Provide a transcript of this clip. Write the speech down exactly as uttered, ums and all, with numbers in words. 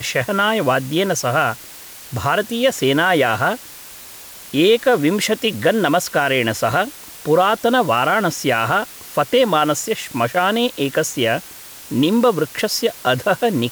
शहनायवाद्येन सह भारतीयसेनायाः एकविंशतिगन् नमस्कारेण सह पुरातनवाराणस्याः फतेमानस्य श्मशाने एकस्य निम्बवृक्षस्य अधः